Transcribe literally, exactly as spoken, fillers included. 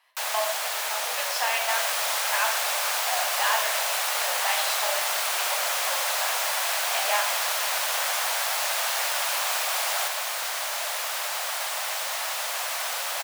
Wat vermoedend zijn na gaat uh, dadelijk uh, meisjesschool die op de wereld staan. En ja.